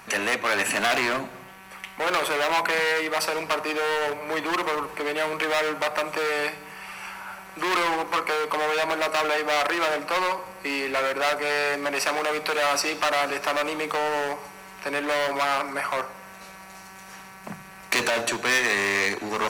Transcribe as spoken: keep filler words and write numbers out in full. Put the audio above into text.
¿Qué lee por el escenario? Bueno, sabíamos que iba a ser un partido muy duro porque venía un rival bastante duro porque, como veíamos en la tabla, iba arriba del todo y la verdad que merecíamos una victoria así para el estado anímico tenerlo más mejor. ¿Qué tal, Chupe? Eh, Hugo Rojas